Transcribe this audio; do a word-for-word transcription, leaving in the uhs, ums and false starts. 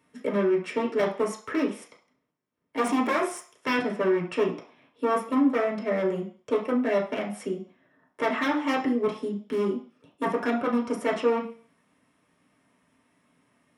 in a retreat like this priest. As he thus thought of a retreat, he was involuntarily taken by a fancy that how happy would he be if accompanied to such a